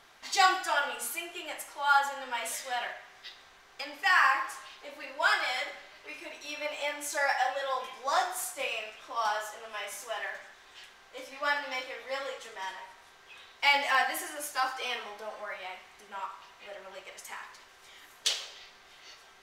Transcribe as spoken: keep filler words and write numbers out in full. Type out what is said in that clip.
jumped on me, sinking its claws into my sweater. In fact, if we wanted, we could even insert a little blood-stained claws into my sweater, if you wanted to make it really dramatic. And uh, this is a stuffed animal, don't worry, I did not literally get attacked.